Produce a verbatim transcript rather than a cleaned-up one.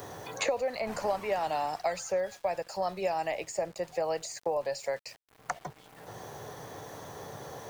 Children in Columbiana are served by the Columbiana Exempted Village School District.